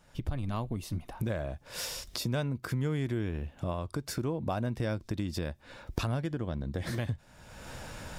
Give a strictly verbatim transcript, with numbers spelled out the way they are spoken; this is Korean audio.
비판이 나오고 있습니다. 네, 지난 금요일을 어, 끝으로 많은 대학들이 이제 방학에 들어갔는데 네.